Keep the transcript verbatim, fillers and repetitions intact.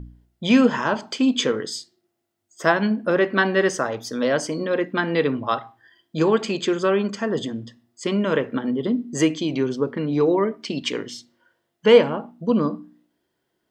You have teachers. Sen öğretmenlere sahipsin veya senin öğretmenlerin var. Your teachers are intelligent. Senin öğretmenlerin zeki diyoruz. Bakın your teachers. Veya bunu